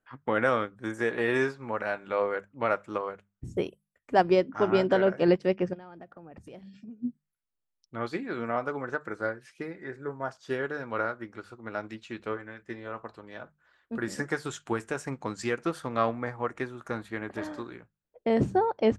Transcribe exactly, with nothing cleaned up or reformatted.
Bueno, entonces eres Morat Lover, Morat Lover. Sí, también Ah, volviendo a lo que caray. el hecho de que es una banda comercial. No, sí, es una banda comercial, pero ¿sabes qué? Es lo más chévere de Morat, incluso que me lo han dicho y todavía no he tenido la oportunidad. Pero Ujú. dicen que sus puestas en conciertos son aún mejor que sus canciones de estudio. Eso es